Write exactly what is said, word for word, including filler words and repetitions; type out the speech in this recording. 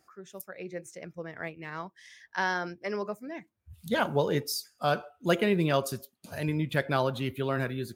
crucial for agents to implement right now? Um, and we'll go from there. Yeah, well, it's uh, like anything else. It's any new technology. If you learn how to use it